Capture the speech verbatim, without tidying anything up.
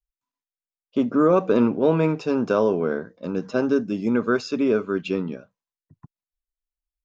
He grew up in Wilmington, Delaware, and attended the University of Virginia.